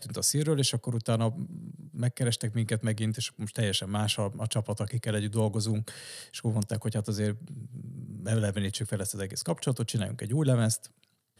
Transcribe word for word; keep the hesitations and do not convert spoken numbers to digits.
tűnt a színről, és akkor utána megkerestek minket megint, és most teljesen más a, a csapat, akikkel együtt dolgozunk, és akkor mondták, hogy hát azért elevenítsük fel ezt az egész kapcsolatot, csináljunk egy új lemezt,